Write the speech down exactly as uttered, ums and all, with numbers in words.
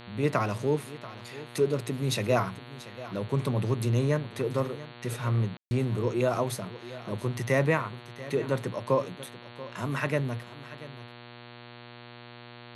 بيت على خوف تقدر تبني شجاعة. لو كنت مضغوط دينيا تقدر تفهم الدين برؤية أوسع. لو كنت تابع تقدر تبقى قائد. أهم حاجة إنك